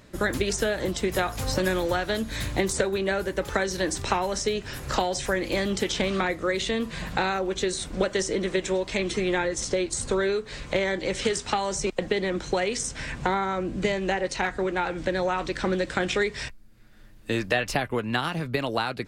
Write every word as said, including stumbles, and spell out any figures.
Immigrant visa in two thousand eleven, and so we know that the president's policy calls for an end to chain migration, uh, which is what this individual came to the United States through. And if his policy had been in place, um, then that attacker would not have been allowed to come in the country. That attacker would not have been allowed to